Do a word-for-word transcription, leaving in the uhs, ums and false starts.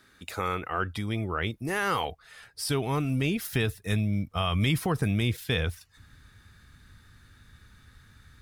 Con are doing right now. So on May fifth and uh, May fourth and May fifth,